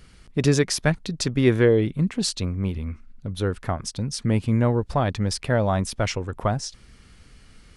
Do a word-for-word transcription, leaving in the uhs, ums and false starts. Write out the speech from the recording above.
"It is expected to be a very interesting meeting," observed Constance, making no reply to Miss Caroline's special request.